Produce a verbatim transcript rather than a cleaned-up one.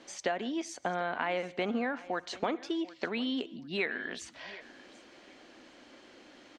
studies. Uh, I have been here for twenty-three years.